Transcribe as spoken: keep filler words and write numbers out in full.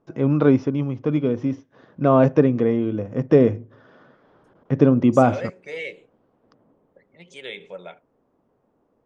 en un revisionismo histórico decís, no, este era increíble, este, este era un tipazo. ¿Sabés qué? Me quiero ir por la